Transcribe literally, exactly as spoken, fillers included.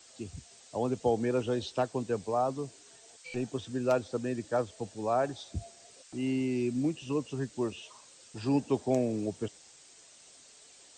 onde Palmeira já está contemplado, tem possibilidades também de casas populares e muitos outros recursos, junto com o pessoal